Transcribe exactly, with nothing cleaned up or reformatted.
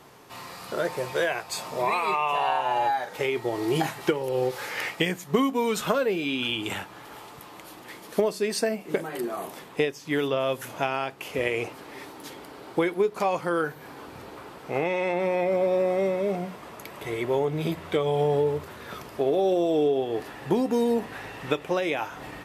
Look at that. Wow. Que bonito. It's Boo Boo's honey. Como se dice? It's my love. It's your love. Okay. We, we'll call her. Oh, que bonito. Oh, Boo Boo the playa.